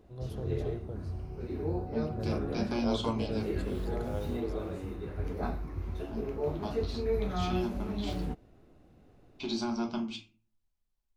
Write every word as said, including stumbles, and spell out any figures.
Ondan sonra şey yaparız. Detayını sonra yaparız. Şey yaparız işte. Prizden zaten bir